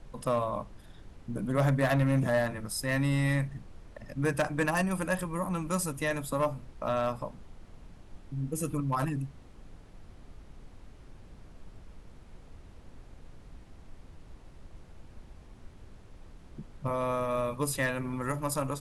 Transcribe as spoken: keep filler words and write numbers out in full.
نقطة ب- الواحد بيعاني منها يعني، بس يعني بتع- بنعاني وفي الآخر بنروح ننبسط يعني بصراحة. ف- ننبسط من المعاناة دي. آه بص يعني لما بنروح مثلا